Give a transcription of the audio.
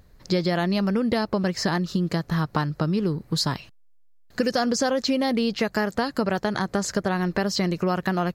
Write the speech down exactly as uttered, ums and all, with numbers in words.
Jajarannya menunda pemeriksaan hingga tahapan pemilu usai. Kedutaan Besar China di Jakarta keberatan atas keterangan pers yang dikeluarkan oleh